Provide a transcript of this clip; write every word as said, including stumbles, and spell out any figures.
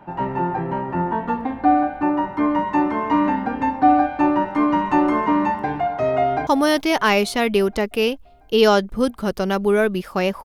সময়তে আয়েশাৰ দেউতাকে এই অদ্ভুত ঘটনাবোৰৰ বিষয়ে